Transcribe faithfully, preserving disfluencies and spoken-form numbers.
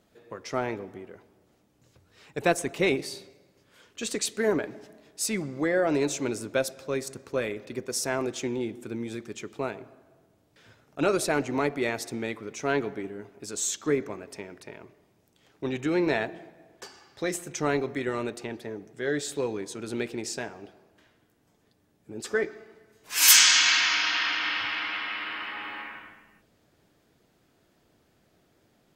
or triangle beater. If that's the case, just experiment. See where on the instrument is the best place to play to get the sound that you need for the music that you're playing. Another sound you might be asked to make with a triangle beater is a scrape on the tam-tam. When you're doing that, place the triangle beater on the tam-tam very slowly so it doesn't make any sound, and then scrape.